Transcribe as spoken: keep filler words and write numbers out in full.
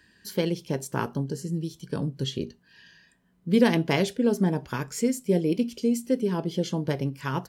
Das Fälligkeitsdatum, das ist ein wichtiger Unterschied. Wieder ein Beispiel aus meiner Praxis. Die Erledigtliste, die habe ich ja schon bei den K A